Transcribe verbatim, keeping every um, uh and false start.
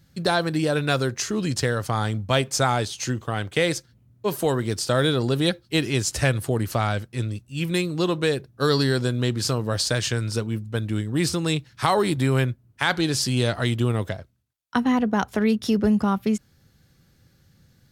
we dive into yet another truly terrifying, bite-sized true crime case. Before we get started, Olivia, it is ten forty-five in the evening, a little bit earlier than maybe some of our sessions that we've been doing recently. How are you doing? Happy to see you. Are you doing okay? I've had about three Cuban coffees.